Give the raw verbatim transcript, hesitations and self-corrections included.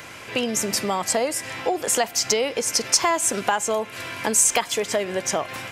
beans and tomatoes. All that's left to do is to tear some basil and scatter it over the top.